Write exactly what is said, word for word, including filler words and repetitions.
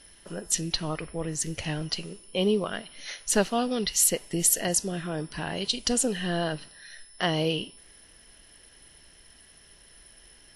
that's entitled What is Accounting anyway. So if I want to set this as my home page, it doesn't have a